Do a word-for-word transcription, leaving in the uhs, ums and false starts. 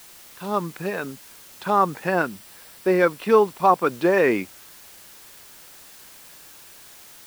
Tom Pen, Tom Pen, they have killed Papa Day.